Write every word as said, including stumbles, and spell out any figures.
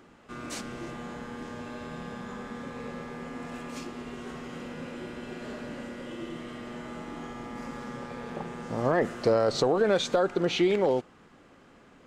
All right, uh, so we're going to start the machine. We'll